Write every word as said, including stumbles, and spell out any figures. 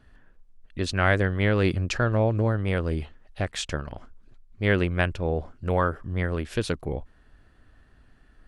is neither merely internal nor merely external, merely mental nor merely physical.